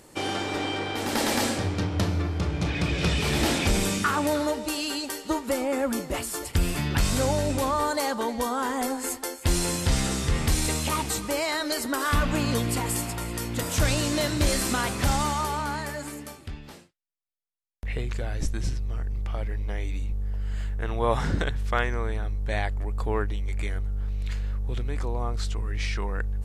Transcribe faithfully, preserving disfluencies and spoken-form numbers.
I wanna be the very best, like no one ever was. To catch them is my real test, to train them is my cause. Hey guys, this is Martin Potter ninety, and well, finally I'm back recording again. Well, to make a long story short,